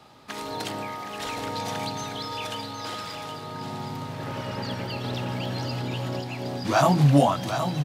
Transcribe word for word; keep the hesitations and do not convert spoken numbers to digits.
Round one. Round